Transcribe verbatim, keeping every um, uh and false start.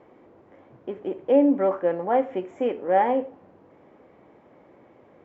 If it ain't broken, why fix it, right?